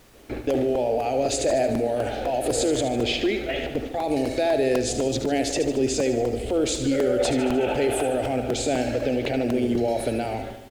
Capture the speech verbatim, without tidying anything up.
that will allow us to add more officers on the street. The problem with that is those grants typically say, well, the first year or two we'll pay for it one hundred percent, but then we kind of wean you off and now